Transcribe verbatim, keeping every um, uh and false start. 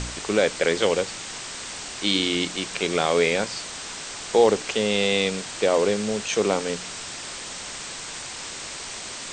película de tres horas y, y que la veas porque te abre mucho la mente.